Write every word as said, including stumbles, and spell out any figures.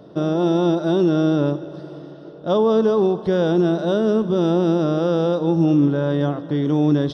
آباءنا أولو كان آباؤهم لا يعقلون